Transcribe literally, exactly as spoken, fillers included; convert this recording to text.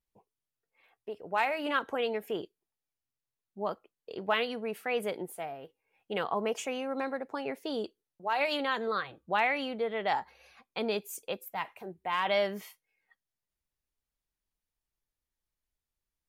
Why are you not pointing your feet? What? Why don't you rephrase it and say, you know, oh, make sure you remember to point your feet. Why are you not in line? Why are you da da da? And it's it's that combative